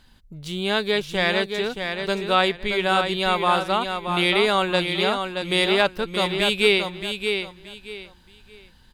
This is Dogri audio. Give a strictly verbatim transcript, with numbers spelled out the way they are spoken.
जि'यां गै शैह्‌रै च दंगाई भीड़ा दियां अवाजां नेड़ै औन लगियां, मेरे हत्थ कंबी गे।